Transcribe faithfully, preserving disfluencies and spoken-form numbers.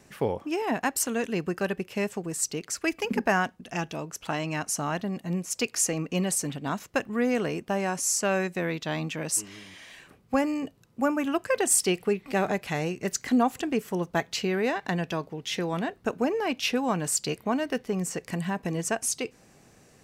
for. Yeah, absolutely. We've got to be careful with sticks. We think about our dogs playing outside and, and sticks seem innocent enough, but really they are so very dangerous. Mm. When when we look at a stick, we go, okay, it can often be full of bacteria and a dog will chew on it, but when they chew on a stick, one of the things that can happen is that stick